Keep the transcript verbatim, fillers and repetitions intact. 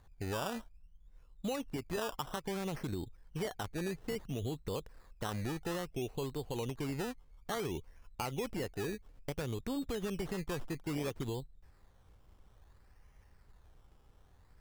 वाह মই কেতিয়াও আশা কৰা নাছিলো যে আপুনি শেষ মুহূৰ্তত কামবোৰ কৰা কৌশলটো সলনি কৰিব আৰু আগতীয়াকৈ এটা নতুন প্ৰেজেন্টেশ্যন প্ৰস্তুত কৰি ৰাখিব